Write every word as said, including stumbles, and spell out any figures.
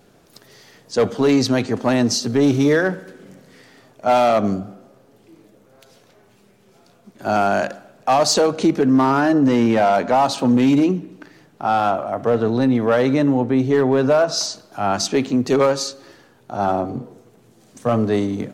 So please make your plans to be here. Um, uh, also, keep in mind the uh, gospel meeting. Uh, our brother Lenny Reagan will be here with us, uh, speaking to us um, from the